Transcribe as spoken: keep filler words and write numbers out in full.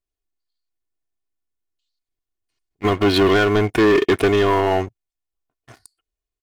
No, pues yo realmente he tenido